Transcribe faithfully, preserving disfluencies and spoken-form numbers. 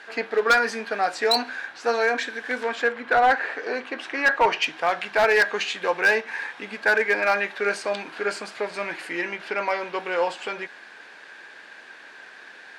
Takie problemy z intonacją zdarzają się tylko i wyłącznie w gitarach kiepskiej jakości, tak? Gitary jakości dobrej i gitary generalnie, które są, które są sprawdzonych firm i które mają dobry osprzęt.